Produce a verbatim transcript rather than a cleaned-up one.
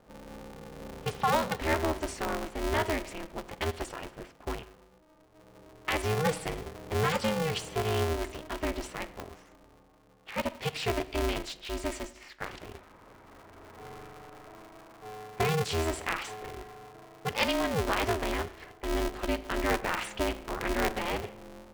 It follows the parable of the sower with another example to emphasize this point. As you listen, imagine you're sitting with the other disciples. Try to picture the image Jesus is describing. Then Jesus asked them, would anyone light a lamp and then put it under a basket or under a bed?